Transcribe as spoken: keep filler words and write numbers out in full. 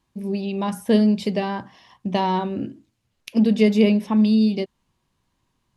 e maçante da da do dia a dia em família.